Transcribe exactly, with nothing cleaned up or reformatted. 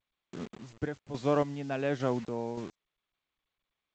wbrew pozorom nie należał do